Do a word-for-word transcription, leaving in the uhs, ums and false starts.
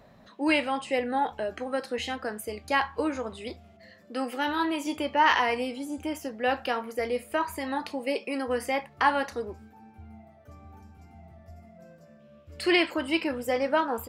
ou éventuellement euh, pour votre chien comme c'est le cas aujourd'hui. Donc vraiment n'hésitez pas à aller visiter ce blog car vous allez forcément trouver une recette à votre goût. Tous les produits que vous allez voir dans